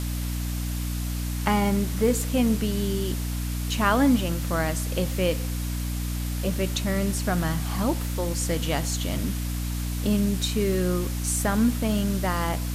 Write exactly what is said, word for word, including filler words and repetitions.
And this can be challenging for us if it if it turns from a helpful suggestion into something that